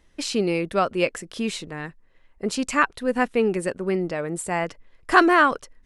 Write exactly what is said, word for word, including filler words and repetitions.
She knew dwelt the executioner, and she tapped with her fingers at the window and said, "Come out!